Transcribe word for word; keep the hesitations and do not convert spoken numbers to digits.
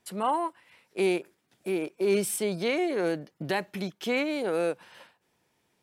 et, et, et essayer euh, d'impliquer... Euh,